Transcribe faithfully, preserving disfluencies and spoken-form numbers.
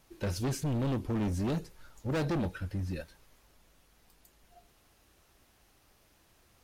Das Wissen monopolisiert oder demokratisiert?